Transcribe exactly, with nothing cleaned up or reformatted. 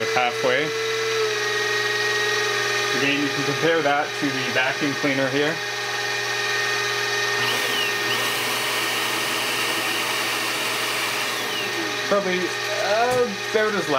halfway. Again, you can compare that to the vacuum cleaner here. Probably uh, about as loud.